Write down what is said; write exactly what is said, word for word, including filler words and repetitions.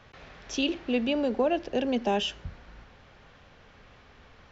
тиль любимый город эрмитаж